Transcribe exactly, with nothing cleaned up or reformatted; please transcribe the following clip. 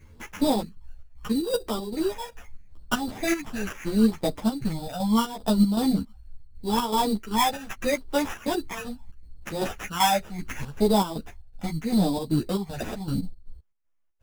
Good. Do you believe it? I heard he saves the company a lot of money. Well, I'm glad it's good for something. Just try to tough it out. The dinner will be over soon.